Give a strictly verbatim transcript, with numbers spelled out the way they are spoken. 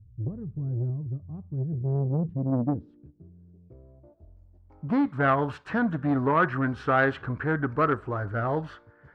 Butterfly valves are operated by a rotating disc. Gate valves tend to be larger in size compared to butterfly valves,